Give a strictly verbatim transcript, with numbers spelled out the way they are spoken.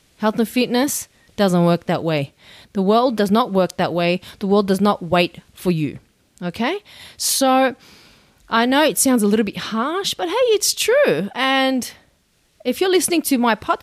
Health and fitness doesn't work that way. The world does not work that way. The world does not wait for you. Okay? So I know it sounds a little bit harsh, but hey, it's true. And if you're listening to my podcast,